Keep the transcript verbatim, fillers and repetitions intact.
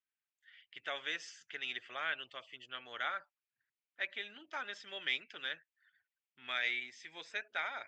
Que talvez, que nem ele falou, ah, não tô afim de namorar. É que ele não tá nesse momento, né? Mas se você tá,